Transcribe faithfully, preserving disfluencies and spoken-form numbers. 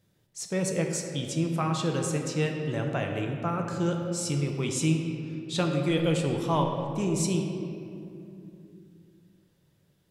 SpaceX 已经发射了三千两百零八颗新的卫星。上个月二十五号，电信